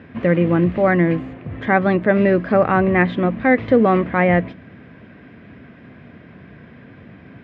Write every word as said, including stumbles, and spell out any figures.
thirty-one foreigners traveling from Mu Koang National Park to Lone Praya